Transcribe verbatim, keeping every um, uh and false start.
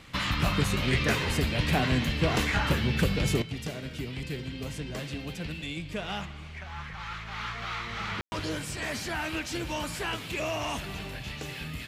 그것을 왜 있다고 생각하는가 결국 겉가속이 다른 기억이 되는 것을 알지 못하는 네가 모든 세상을 집어삼켜